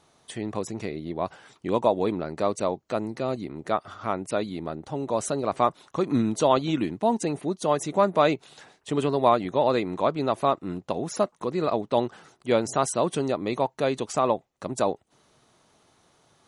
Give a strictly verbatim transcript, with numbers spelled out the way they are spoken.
川普星期二話，如果國會唔能夠就更加嚴格限制移民通過新嘅立法，佢唔在意聯邦政府再次關閉。川普總統話，如果我哋唔改變立法，唔堵塞嗰啲漏洞，讓殺手進入美國繼續殺戮，咁就